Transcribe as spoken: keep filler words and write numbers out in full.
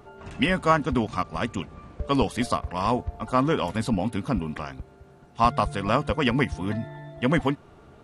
มีอาการกระดูกหักหลายจุดกระโหลกศีรษะร้าวอาการเลือดออกในสมองถึงขั้นรุนแรงผ่าตัดเสร็จแล้วแต่ก็ยังไม่ฟื้นยังไม่พ้น